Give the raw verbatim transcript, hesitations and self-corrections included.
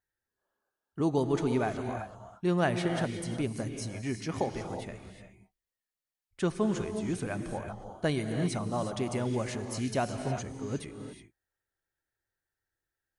如果不出意外的话，令爱身上的疾病在几日之后便会痊愈。这风水局虽然破了，但也影响到了这间卧室极佳的风水格局。